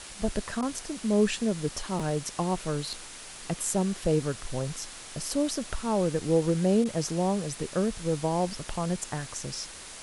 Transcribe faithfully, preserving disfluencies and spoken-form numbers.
But the constant motion of the tides offers, at some favored points, a source of power that will remain as long as the earth revolves upon its axis.